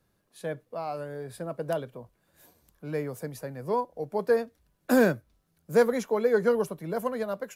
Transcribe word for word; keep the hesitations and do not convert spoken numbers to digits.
σε, α, σε ένα πεντάλεπτο. Λέει ο Θέμης θα είναι εδώ, οπότε δεν βρίσκω, λέει ο Γιώργος, στο τηλέφωνο για να παίξω